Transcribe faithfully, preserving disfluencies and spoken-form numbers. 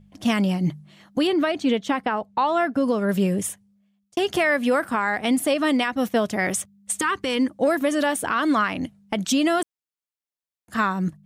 Canyon. We invite you to check out all our Google reviews. Take care of your car and save on Napa filters. Stop in or visit us online at genos dot com.